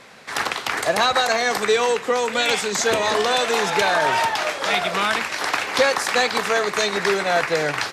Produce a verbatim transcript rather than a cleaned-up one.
And how about a hand for the Old Crow Medicine Show? I love these guys. Thank you, Marty. Cats, thank you for everything you're doing out there.